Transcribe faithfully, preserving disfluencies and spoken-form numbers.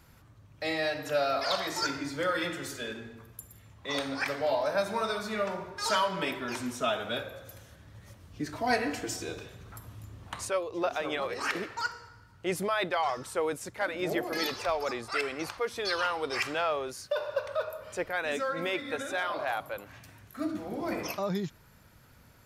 And uh, obviously he's very interested in the ball. It has one of those, you know, sound makers inside of it. He's quite interested. So, uh, you know, he, he's my dog, so it's kind of easier for me to tell what he's doing. He's pushing it around with his nose to kind of make the sound happen. Good boy. Oh, he's